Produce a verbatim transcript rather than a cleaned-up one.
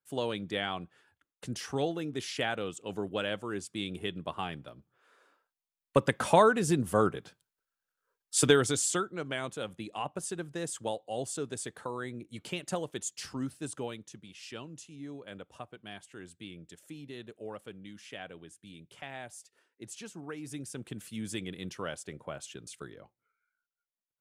flowing down, controlling the shadows over whatever is being hidden behind them. But the card is inverted. So there is a certain amount of the opposite of this while also this occurring. You can't tell if its truth is going to be shown to you and a puppet master is being defeated, or if a new shadow is being cast. It's just raising some confusing and interesting questions for you.